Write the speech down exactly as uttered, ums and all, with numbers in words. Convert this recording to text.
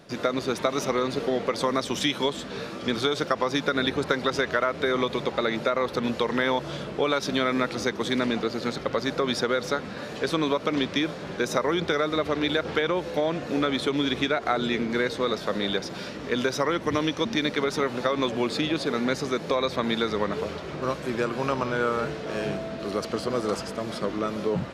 Necesitándose estar desarrollándose como personas, sus hijos, mientras ellos se capacitan, el hijo está en clase de karate, o el otro toca la guitarra, o está en un torneo, o la señora en una clase de cocina mientras el señor se capacita, o viceversa. Eso nos va a permitir desarrollo integral de la familia, pero con una visión muy dirigida al ingreso de las familias. El desarrollo económico tiene que verse reflejado en los bolsillos y en las mesas de todas las familias de Guanajuato. Bueno, y de alguna manera, eh, pues las personas de las que estamos hablando